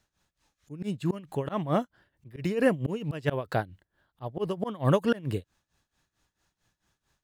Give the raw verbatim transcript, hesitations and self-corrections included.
ᱩᱱᱤ ᱡᱩᱣᱟᱹᱱ ᱠᱚᱲᱟ ᱢᱟ ᱜᱟᱹᱰᱭᱟᱹ ᱨᱮ ᱢᱩᱸᱭ ᱵᱟᱡᱟᱣ ᱟᱠᱟᱱ ᱾ ᱟᱵᱚ ᱫᱚᱵᱚᱱ ᱚᱰᱚᱠ ᱞᱮᱱ ᱜᱮ ᱾